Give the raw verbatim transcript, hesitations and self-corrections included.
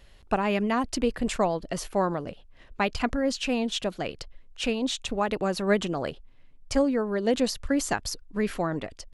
But I am not to be controlled as formerly. My temper has changed of late, changed to what it was originally, till your religious precepts reformed it.